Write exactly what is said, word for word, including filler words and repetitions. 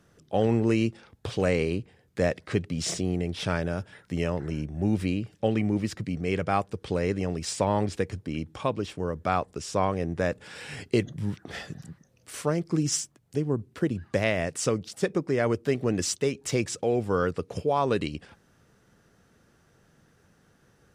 only play that could be seen in China, the only movie, only movies could be made about the play, the only songs that could be published were about the song, and that it, frankly, they were pretty bad. So typically I would think when the state takes over the quality